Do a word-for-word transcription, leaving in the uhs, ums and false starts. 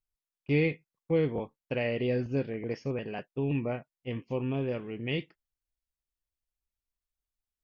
¿Qué juego traerías de regreso de la tumba en forma de remake?